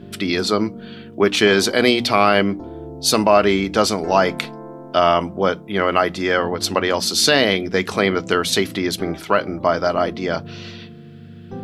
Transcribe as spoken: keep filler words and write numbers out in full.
deism, which is any time somebody doesn't like um, what, you know, an idea or what somebody else is saying, they claim that their safety is being threatened by that idea.